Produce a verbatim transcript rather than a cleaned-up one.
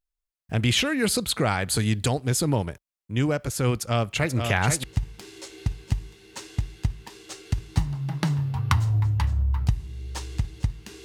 And be sure you're subscribed so you don't miss a moment. New episodes of Tritoncast. Uh, Triton-